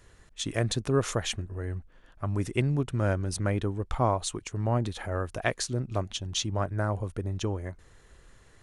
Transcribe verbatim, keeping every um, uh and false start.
She entered the refreshment room, and with inward murmurs made a repast which reminded her of the excellent luncheon she might now have been enjoying.